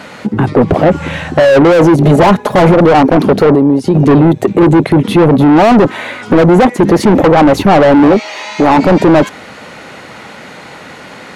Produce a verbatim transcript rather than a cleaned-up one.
à peu près. Euh, L'Oasis Bizarre, trois jours de rencontres autour des musiques, des luttes et des cultures du monde. La Bizarre, c'est aussi une programmation à l'année, des rencontres thématiques